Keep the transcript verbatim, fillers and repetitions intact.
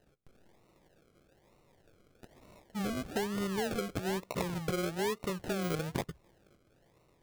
Мне не нужен твой ком, боевой комплимент.